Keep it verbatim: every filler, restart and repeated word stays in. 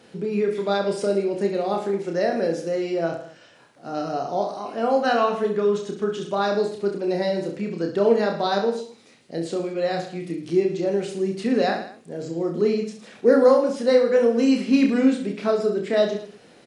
be here for Bible Sunday. We'll take an offering for them as they, uh, uh, all, and all that offering goes to purchase Bibles, to put them in the hands of people that don't have Bibles. And so we would ask you to give generously to that as the Lord leads. We're in Romans today. We're going to leave Hebrews because of the tragic